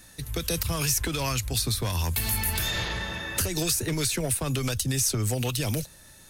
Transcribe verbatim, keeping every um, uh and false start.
Et peut-être un risque d'orage pour ce soir. Très grosse émotion en fin de matinée ce vendredi à Mont.